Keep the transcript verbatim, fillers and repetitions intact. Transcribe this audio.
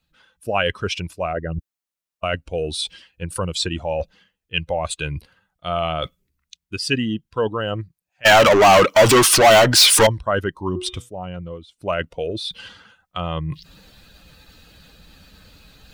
fly a Christian flag on flagpoles in front of City Hall in Boston. Uh, the city program had allowed other flags from private groups to fly on those flagpoles. Um,